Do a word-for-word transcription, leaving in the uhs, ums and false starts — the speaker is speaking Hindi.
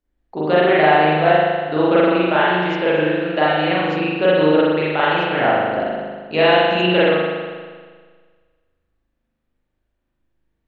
कुकर में डालने के बाद दो कटोरी पानी, जिस कटोरी में डाल दिया उसी का दो कटोरी पानी इसमें डाल दूंगा, या तीन कटोरी